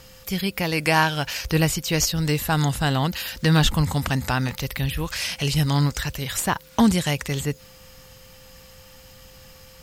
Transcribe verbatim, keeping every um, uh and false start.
À l'égard de la situation des femmes en Finlande. Dommage qu'on ne comprenne pas, mais peut-être qu'un jour, elles viendront nous traduire ça en direct. Elles étaient